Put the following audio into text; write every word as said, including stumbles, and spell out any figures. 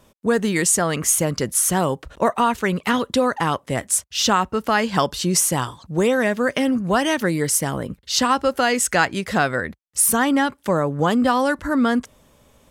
Whether you're selling scented soap or offering outdoor outfits, Shopify helps you sell. Wherever and whatever you're selling, Shopify's got you covered. Sign up for a one dollar per month